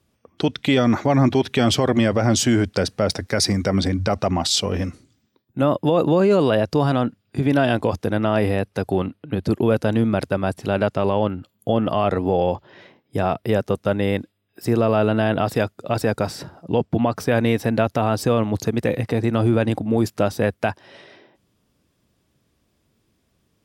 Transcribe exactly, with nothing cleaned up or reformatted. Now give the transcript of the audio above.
tutkijan, vanhan tutkijan sormia vähän syyhyttäisi päästä käsiin tämmöisiin datamassoihin? No voi, voi olla, ja tuohan on hyvin ajankohtainen aihe, että kun nyt ruvetaan ymmärtämään, että sillä datalla on, on arvoa ja, ja tota niin, sillä lailla näin asiak, asiakas loppumaksaja, niin sen datahan se on, mutta se miten ehkä siinä on hyvä niin kuin muistaa se, että